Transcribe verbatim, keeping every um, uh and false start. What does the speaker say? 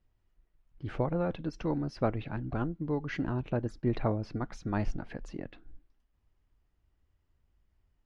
Die Vorderseite des Turmes war durch einen brandenburgischen Adler des Bildhauers Max Meißner verziert.